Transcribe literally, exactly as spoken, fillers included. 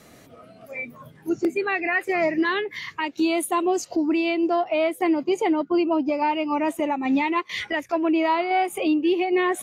Muchísimas gracias, Hernán. Aquí estamos cubriendo esta noticia. No pudimos llegar en horas de la mañana. Las comunidades indígenas